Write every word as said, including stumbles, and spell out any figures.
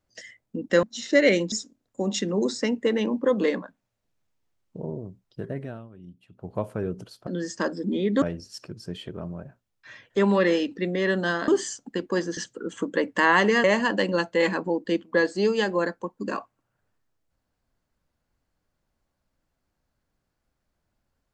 Então, diferente, continuo sem ter nenhum problema. Pô, que legal. E, tipo, qual foi outros pa- Nos Estados Unidos, países que você chegou a morar? eu morei primeiro na... Depois eu fui para a Itália, terra da Inglaterra, voltei para o Brasil e agora Portugal.